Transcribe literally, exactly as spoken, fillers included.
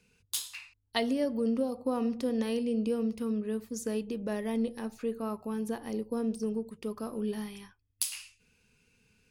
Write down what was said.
Aliyegundua kuwa mto Naili ndio mto mrefu zaidi barani Afrika wa kwanza alikuwa mzungu kutoka Ulaya.